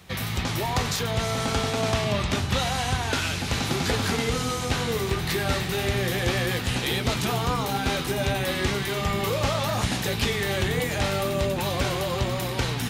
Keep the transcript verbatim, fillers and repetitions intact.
Watch out the plan 深く浮かんで今捉えているよかき合い合おう